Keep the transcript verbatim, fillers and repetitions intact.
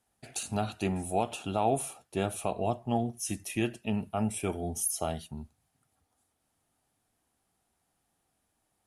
Direkt nach dem Wortlauf der Verordnung zitiert in Anführungszeichen.